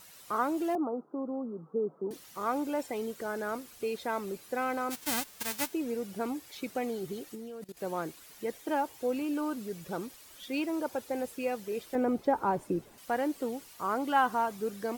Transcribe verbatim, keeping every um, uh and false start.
आङ्ग्ल-मैसूरु-युद्धेषु आङ्ग्लसैनिकानां तेषां मित्राणां च प्रगतिविरुद्धं क्षिपणीः नियोजितवान्, यत्र पोलिलूर् युद्धं, श्रीरङ्गपत्तनस्य वेष्टनं च आसीत्। परन्तु आङ्ग्लाः दुर्गं